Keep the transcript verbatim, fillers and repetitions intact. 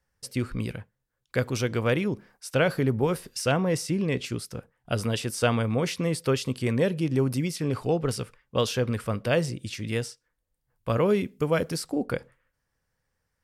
мира. Как уже говорил, страх и любовь – самое сильное чувство, а значит, самые мощные источники энергии для удивительных образов, волшебных фантазий и чудес. Порой бывает и скука.